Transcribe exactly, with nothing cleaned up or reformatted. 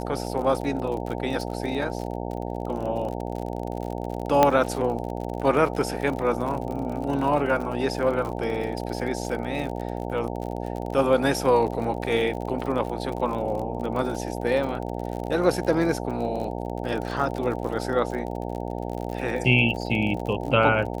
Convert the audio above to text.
cosas o vas viendo pequeñas cosillas como tórax o por darte ejemplos, ¿no? Un, un órgano y ese órgano te especializas en él, pero todo en eso como que cumple una función con lo demás del sistema. Y algo así también es como el hardware, por decirlo así. Sí, sí, total. Un, po-